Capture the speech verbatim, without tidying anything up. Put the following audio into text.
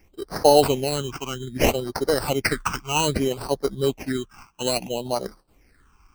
falls in line with what I'm going to be showing you today, how to take technology and help it make you a lot more money.